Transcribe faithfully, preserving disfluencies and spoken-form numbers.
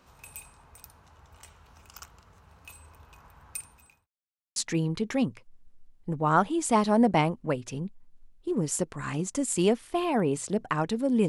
Stream to drink, and while he sat on the bank waiting, he was surprised to see a fairy slip out of a lily